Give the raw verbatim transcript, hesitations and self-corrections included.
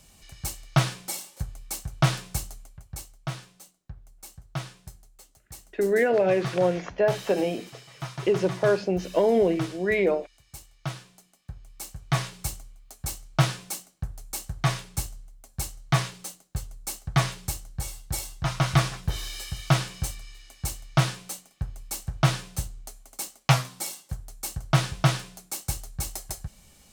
To realize one's destiny is a person's only real